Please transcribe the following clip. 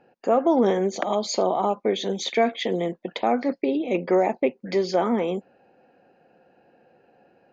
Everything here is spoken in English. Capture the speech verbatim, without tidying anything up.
Gobelins also offers instruction in photography and graphic design.